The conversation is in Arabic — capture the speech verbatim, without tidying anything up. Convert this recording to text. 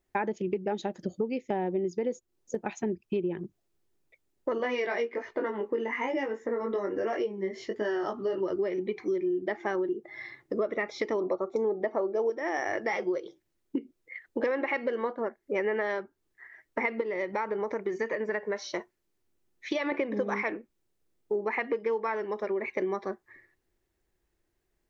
قاعدة في البيت بقى مش عارفة تخرجي، فبالنسبة لي الصيف أحسن بكتير يعني. والله رأيك يحترم وكل حاجة، بس أنا برضو عند رأيي إن الشتاء أفضل، وأجواء البيت والدفا والأجواء بتاعة الشتاء والبطاطين والدفا والجو ده ده أجوائي. وكمان بحب المطر، يعني أنا بحب ال- بعد المطر بالذات أنزل أتمشى في أماكن بتبقى مم. حلوة، وبحب الجو بعد المطر وريحة المطر.